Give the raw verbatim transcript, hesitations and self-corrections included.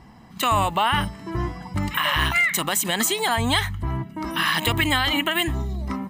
Coba. Ah, coba gimana sih nyalainnya? Ah, cobain nyalain ini, Pravin.